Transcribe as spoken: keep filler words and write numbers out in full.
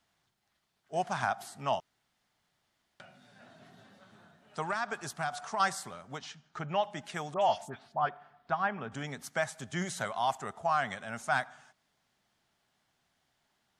Or perhaps not. The rabbit is perhaps Chrysler, which could not be killed off, despite Daimler doing its best to do so after acquiring it. And in fact,